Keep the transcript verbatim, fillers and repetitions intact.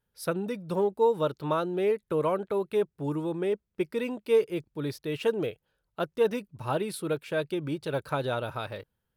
संदिग्धों को वर्तमान में टोरंटो के पूर्व में पिकरिंग के एक पुलिस स्टेशन में अत्यधिक भारी सुरक्षा के बीच रखा जा रहा है।